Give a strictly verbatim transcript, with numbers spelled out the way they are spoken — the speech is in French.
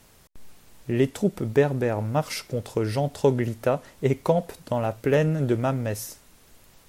Les troupes berbères marchent contre Jean Troglita et campent dans la plaine de Mammes.